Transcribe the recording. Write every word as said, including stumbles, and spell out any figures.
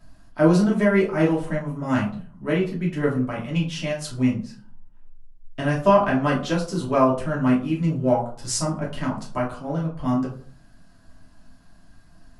I was in a very idle frame of mind, ready to be driven by any chance wind, and I thought I might just as well turn my evening walk to some account by calling upon the